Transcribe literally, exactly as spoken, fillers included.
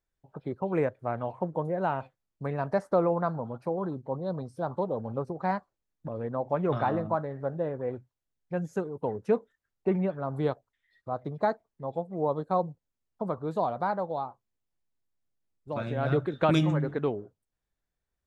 cực kỳ khốc liệt, và nó không có nghĩa là mình làm tester lâu năm ở một chỗ thì có nghĩa là mình sẽ làm tốt ở một chỗ khác, bởi vì nó có nhiều cái liên À, quan đến vấn đề về nhân sự, tổ chức, kinh nghiệm làm việc và tính cách nó có phù hợp hay không. Không phải cứ giỏi là bác đâu ạ, giỏi chỉ vậy là điều hả? kiện cần, không phải điều Mình kiện đủ.